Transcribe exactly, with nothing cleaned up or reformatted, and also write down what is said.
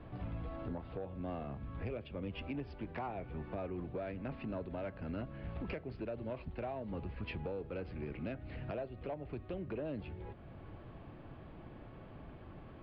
de uma forma relativamente inexplicável para o Uruguai na final do Maracanã, o que é considerado o maior trauma do futebol brasileiro, né? Aliás, o trauma foi tão grande